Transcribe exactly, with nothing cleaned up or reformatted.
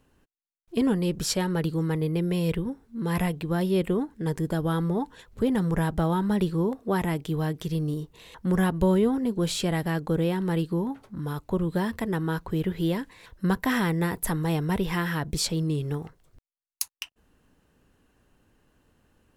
Ĩno nĩ mbica ya marigũ manene meru ma rangi wa yellow na thutha wamo kwĩna mũramba wa marigũ wa rangi wa ngirini. Mũramba ũyũ nĩguo ũciaraga ngoro ya marigũ ma kũruga kana ma kwĩruhia, makahana ta maya marĩ haha mbica-inĩ ĩno.